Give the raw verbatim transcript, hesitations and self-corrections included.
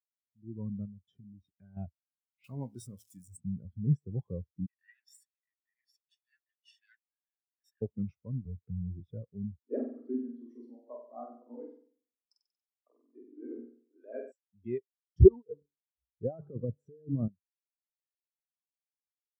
drüber und dann natürlich äh, schauen wir ein bisschen auf, dieses, auf nächste Woche, auf die auch ganz spannend wird, bin mir sicher. Und ja, natürlich zum Schluss noch ein paar Fragen von euch. Let's get to it. Jakob, erzähl mal.